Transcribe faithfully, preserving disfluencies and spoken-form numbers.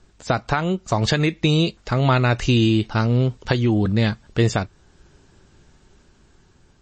สัตว์ทั้งสองชนิดนี้ทั้งมานาทีทั้งพยูนเนี่ยเป็นสัตว์